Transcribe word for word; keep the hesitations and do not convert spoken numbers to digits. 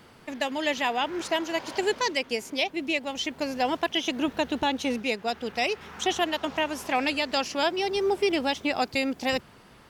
W domu leżałam, myślałam, że taki to wypadek jest, nie? Wybiegłam szybko z domu, patrzę się, grupka tu pancie zbiegła tutaj. Przeszłam na tą prawą stronę, ja doszłam i oni mówili właśnie o tym